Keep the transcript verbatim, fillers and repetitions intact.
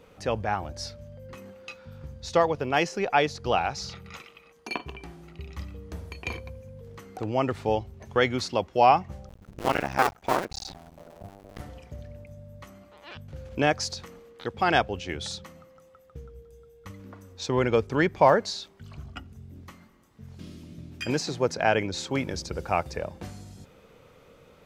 Cocktail balance. Start with a nicely iced glass. The wonderful Grey Goose La Poire, one and a half parts. Next, your pineapple juice. So we're gonna go three parts. And this is what's adding the sweetness to the cocktail.